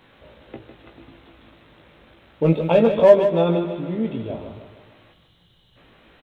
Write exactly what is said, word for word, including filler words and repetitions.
Und eine Frau mit Namen Lydia.